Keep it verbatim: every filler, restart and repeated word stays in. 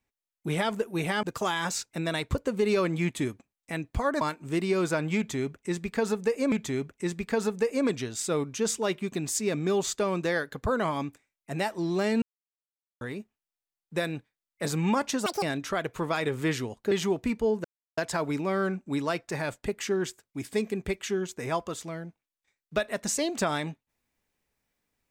We have the, we have the class, and then I put the video in YouTube. And part of want videos on YouTube is because of the YouTube is because of the images. So just like you can see a millstone there at Capernaum, and that lens, then as much as I can try to provide a visual. Visual people, that's how we learn. We like to have pictures. We think in pictures. They help us learn. But at the same time,